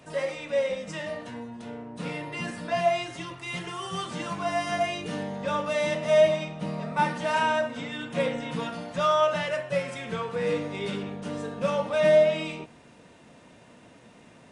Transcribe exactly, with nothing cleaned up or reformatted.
Stay waiting. In this maze you can lose your way, your way. It might drive you crazy, but don't let it phase you, no way.